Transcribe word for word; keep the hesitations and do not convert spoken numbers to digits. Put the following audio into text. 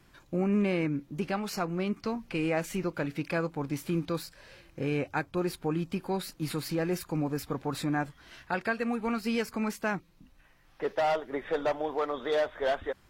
un, eh, digamos, aumento que ha sido calificado por distintos eh, actores políticos y sociales como desproporcionado. Alcalde, muy buenos días, ¿cómo está? ¿Qué tal, Griselda? Muy buenos días, gracias